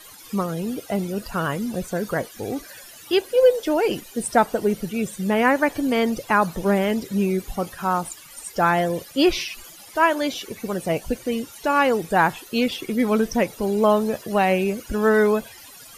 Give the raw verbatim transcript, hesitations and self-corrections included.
mind and your time. We're so grateful. If you enjoy the stuff that we produce, may I recommend our brand new podcast, Style-ish. Stylish, if you want to say it quickly. Style-ish, if you want to take the long way through.